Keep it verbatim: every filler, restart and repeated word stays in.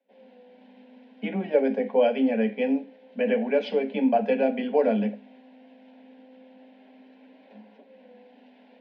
Hiru hilabeteko adinarekin bere gurasoekin batera Bilbora lek.